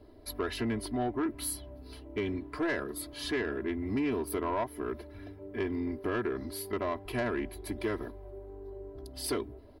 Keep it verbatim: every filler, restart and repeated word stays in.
expression in small groups, in prayers shared, in meals that are offered, in burdens that are carried together. So,